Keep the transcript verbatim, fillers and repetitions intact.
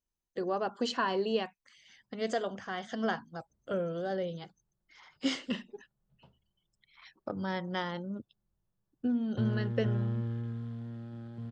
หรือว่าแบบผู้ชายเรียกมันก็จะลงท้ายข้างหลังแบบเอออะไรเงี้ยประมาณนั้นอืมอือืมมันเป็น